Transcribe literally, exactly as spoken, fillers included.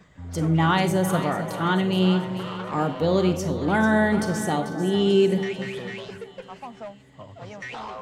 denies us of our autonomy, our ability to learn, to self-lead.